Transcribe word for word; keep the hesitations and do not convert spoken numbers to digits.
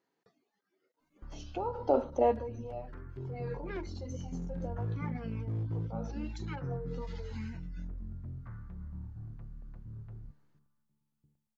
Що то в тебе є? По якомусь часі спитала княгиня, показуючи на золоту гривню.